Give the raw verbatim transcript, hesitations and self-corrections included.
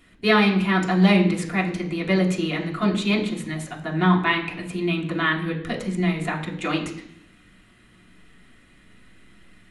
The I M count alone discredited the ability and the conscientiousness of the mountebank, as he named the man who had put his nose out of joint.